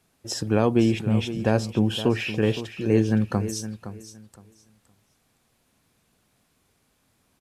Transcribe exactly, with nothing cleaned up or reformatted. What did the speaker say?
Jetzt glaube ich nicht, dass du so schlecht lesen kannst.